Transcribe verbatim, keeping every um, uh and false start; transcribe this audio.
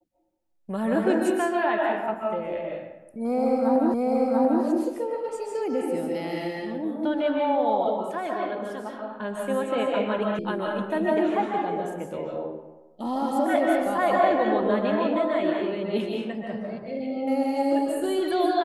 丸ふつかぐらいかかって、えー、丸ふつかはしんどいですよね。本当にもう最後私なんかあのすいません、あんまりあの痛みで入ってたんですけど、ああそうですか。最後も何も出ない上になんか、えー、膵臓が